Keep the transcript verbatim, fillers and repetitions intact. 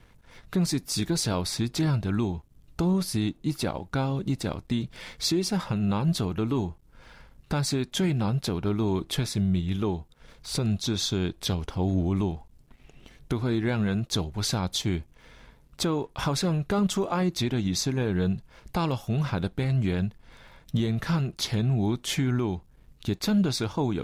更是几个小时这样的路，都是一脚高一脚低，实是很难走的路。但是最难走的路却是迷路，甚至是走投无路，都会让人走不下去。就好像刚出埃及的以色列人，到了红海的边缘，眼看前无去路，也真的是后有